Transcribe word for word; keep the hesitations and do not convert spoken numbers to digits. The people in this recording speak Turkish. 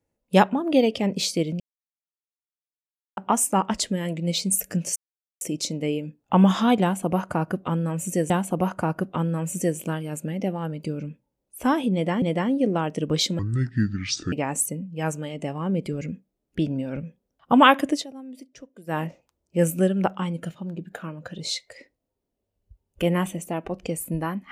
Yapmam gereken işlerin asla açmayan güneşin sıkıntısı içindeyim. Ama hala sabah kalkıp anlamsız yazılar, sabah kalkıp anlamsız yazılar yazmaya devam ediyorum. Sahi neden neden yıllardır başıma ne gelirse gelsin yazmaya devam ediyorum bilmiyorum. Ama arkada çalan müzik çok güzel. Yazılarım da aynı kafam gibi karmakarışık. Genel Sesler Podcast'inden